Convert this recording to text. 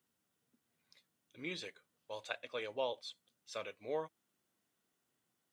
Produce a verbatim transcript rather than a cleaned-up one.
The music, while technically a waltz, sounded more